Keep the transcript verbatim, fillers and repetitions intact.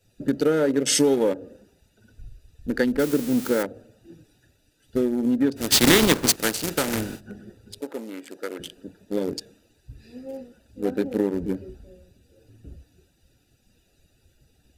Петра Ершова на конька-горбунка, что в небесных селениях, поспроси там, сколько мне еще, короче, плавать в этой проруби.